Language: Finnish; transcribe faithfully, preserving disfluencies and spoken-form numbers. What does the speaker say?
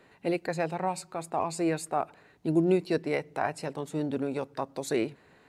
Eli sieltä raskaasta asiasta niin kuin nyt jo tietää, että sieltä on syntynyt jotain tosi